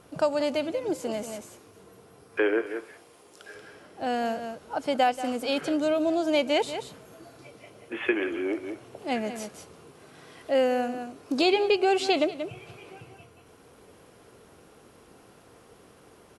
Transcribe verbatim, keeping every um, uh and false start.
Kabul edebilir misiniz? Evet. Ee, affedersiniz, eğitim durumunuz nedir? Lise mezunuyum. Evet. evet. Ee, gelin bir görüşelim.